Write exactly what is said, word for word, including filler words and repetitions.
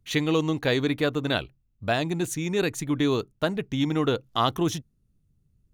ലക്ഷ്യങ്ങളൊന്നും കൈവരിക്കാത്തതിനാൽ ബാങ്കിന്റെ senior executive തന്റെ ടീമിനോട് ആക്രോശി